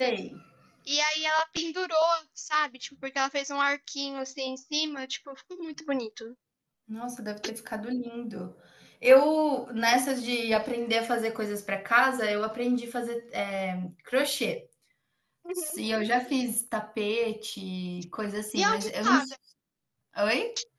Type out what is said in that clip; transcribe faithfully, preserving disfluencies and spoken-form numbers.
Sei. E aí ela pendurou, sabe? Tipo, porque ela fez um arquinho assim em cima, tipo, ficou muito bonito. Nossa, deve ter ficado lindo. Eu, nessas de aprender a fazer coisas para casa, eu aprendi a fazer é, crochê. Uhum. E eu já fiz tapete, coisa assim, e mas eu não... Oi?